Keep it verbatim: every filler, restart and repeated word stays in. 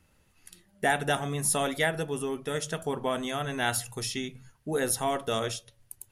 در دهمین سالگرد بزرگداشت قربانیان نسل کشی او اظهار داشت...